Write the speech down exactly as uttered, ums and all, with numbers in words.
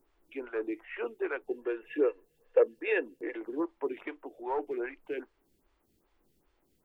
que en la elección de la convención también el rol, por ejemplo, jugado por la lista del